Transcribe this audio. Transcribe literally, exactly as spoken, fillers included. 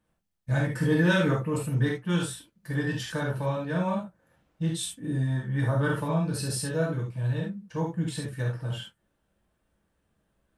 Yani krediler yok dostum. Bekliyoruz kredi çıkar falan diye ama hiç e, bir haber falan da ses seda da yok yani. Çok yüksek fiyatlar.